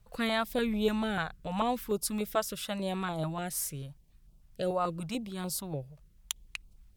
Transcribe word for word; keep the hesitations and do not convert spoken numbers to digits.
kwan afa wiem a ɔmanfo tumi fa so hwɛ nneɛma a ɛwɔ ase. Ɛwɔ agodibea nso wɔ hɔ.